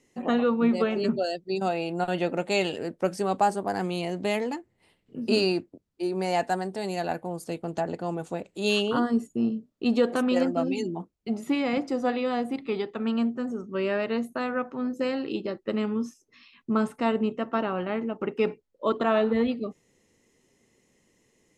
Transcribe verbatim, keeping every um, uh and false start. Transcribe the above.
Algo muy De bueno. fijo, de fijo. Y no, yo creo que el, el próximo paso para mí es verla Ujú. y inmediatamente venir a hablar con usted y contarle cómo me fue. Y Ay, sí. Y yo también espero lo entonces, mismo. sí, de hecho, eso le iba a decir que yo también entonces voy a ver esta de Rapunzel y ya tenemos más carnita para hablarla, porque otra vez le digo,